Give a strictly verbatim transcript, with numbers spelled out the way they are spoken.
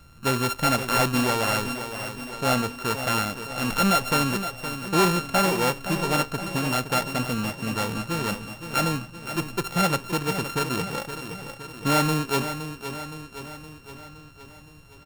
there's this kind of idealized form of pure science. And I'm not saying that there's this part where people want to pretend like that's something you can go and do. And, I mean, it's, it's kind of a kid with a trivia book. You know what I mean? It's,